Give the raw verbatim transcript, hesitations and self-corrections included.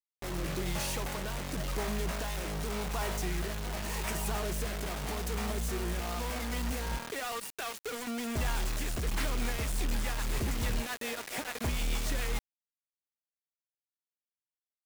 Еще фанаты помнят, тают, думаю, потерял. Казалось, это работа материал. У меня, я устал, что у меня есть огромная семья, и мне надо ее кормить.